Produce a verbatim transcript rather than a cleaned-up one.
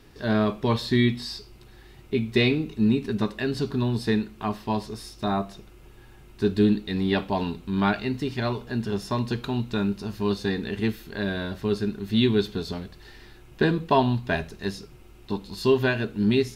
uh, Pursuits. Ik denk niet dat Enso Kanon zijn afwas staat te doen in Japan, maar integraal interessante content voor zijn, uh, voor zijn viewers bezorgt. Pim Pam Pet is tot zover het meest